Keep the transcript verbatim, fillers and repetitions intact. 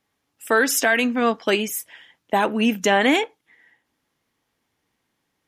first starting from a place that we've done it,